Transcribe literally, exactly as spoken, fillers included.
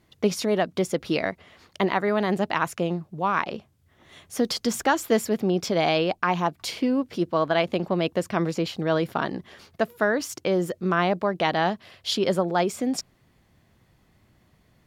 They straight up disappear, and everyone ends up asking why. So to discuss this with me today, I have two people that I think will make this conversation really fun. The first is Maya Borgetta. She is a licensed